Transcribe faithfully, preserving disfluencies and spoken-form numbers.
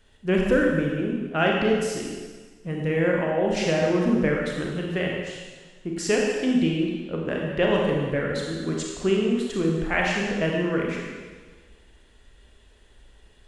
Their third meeting I did see, and there all shadow of embarrassment had vanished, except, indeed, of that delicate embarrassment which clings to impassioned admiration.